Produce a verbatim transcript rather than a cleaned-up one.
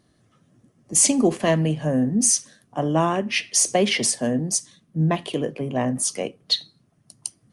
The single-family homes are large, spacious homes immaculately landscaped.